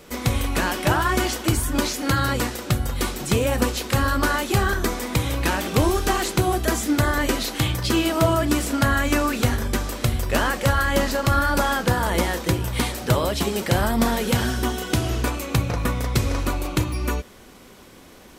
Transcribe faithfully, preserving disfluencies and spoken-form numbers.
Какая ж ты смешная, девочка моя, как будто что-то знаешь, чего не знаю я. Какая же молодая ты, доченька моя.